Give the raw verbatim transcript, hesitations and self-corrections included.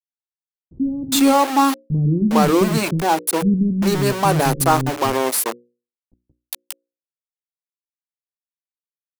Chioma gbara onye nke atọ n'ime mmadụ atọ ahụ gbara ọsọ.